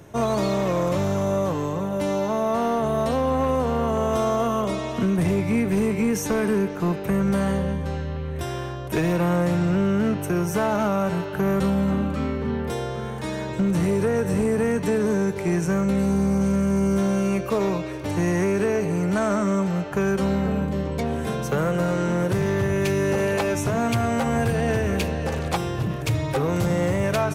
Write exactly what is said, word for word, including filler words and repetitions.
भीगी भीगी सड़कों पे मैं तेरा इंतजार करूं, धीरे धीरे दिल की ज़मीं को तेरे ही नाम करूं। सनम रे सनम रे तू मेरा